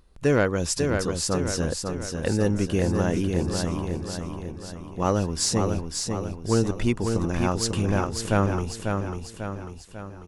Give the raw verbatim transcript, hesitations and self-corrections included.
There I rested there until I rested, sunset, sunset, and then began my evening song. While I was singing, one of the people from the house came out and found me.